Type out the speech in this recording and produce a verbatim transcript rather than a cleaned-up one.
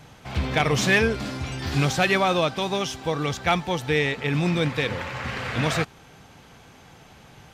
Carrusel nos ha llevado a todos por los campos del mundo entero. Hemos